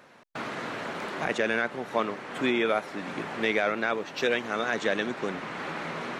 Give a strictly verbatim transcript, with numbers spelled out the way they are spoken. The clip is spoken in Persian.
عجله نکن خانم، توی یه وقت دیگه. نگران نباش. چرا این همه عجله میکنی؟